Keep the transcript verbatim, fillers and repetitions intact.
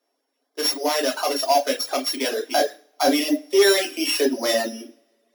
this lineup, how this offense comes together here? I, I mean, in theory, he should win